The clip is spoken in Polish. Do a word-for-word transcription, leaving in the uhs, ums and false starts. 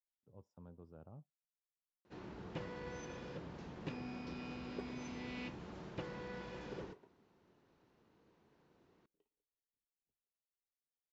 od samego zera.